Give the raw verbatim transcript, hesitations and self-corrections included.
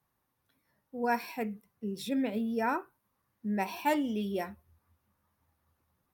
واحد الجمعية محلية.